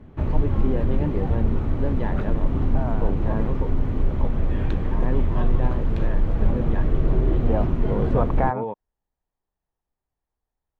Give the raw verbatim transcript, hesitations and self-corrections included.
เข้าไปเคลียร์ไม่งั้นเดี๋ยวมันเรื่องใหญ่แล้วแบบส่งงานก็ส่งออกสินค้าให้ลูกค้าไม่ได้ใช่ไหมเป็นเรื่องใหญ่เดี๋ยวส่วนกลาง